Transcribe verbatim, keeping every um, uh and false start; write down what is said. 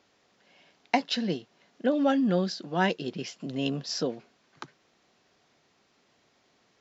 Actually, no one knows why it is named so.